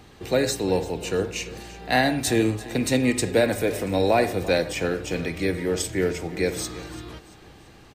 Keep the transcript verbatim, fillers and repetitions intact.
replace the local church, and to continue to benefit from the life of that church and to give your spiritual gifts